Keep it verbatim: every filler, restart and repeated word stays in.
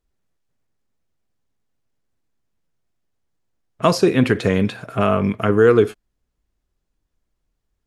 I'll say entertained. Um, I rarely